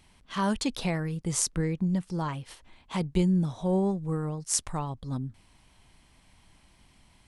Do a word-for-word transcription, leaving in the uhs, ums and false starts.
How to carry this burden of life had been the whole world's problem.